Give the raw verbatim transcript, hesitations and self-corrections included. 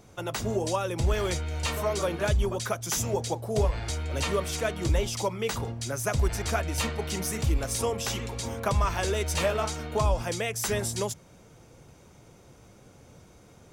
anapua wale mwewe franga indaji wakatusua kwa kuwa unajua mshikaji unaishi kwa miko na zako itikadi zipo kimziki na so mshiko kama highlight hela kwao hai make sense no